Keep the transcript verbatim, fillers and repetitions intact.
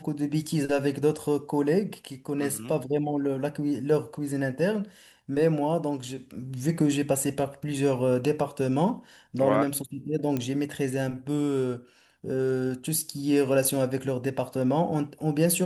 beaucoup de bêtises avec d'autres collègues qui connaissent pas Mhm. vraiment le- la cui- leur cuisine interne. Mais moi, donc, j'ai- vu que j'ai passé par plusieurs euh, départements dans la Ouais. même société, donc j'ai maîtrisé un peu euh, euh, tout ce qui est relation avec leur département. On, on- bien sûr,